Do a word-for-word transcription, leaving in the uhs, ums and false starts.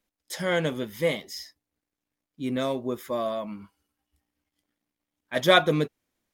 turn of events, you know, with um, I dropped a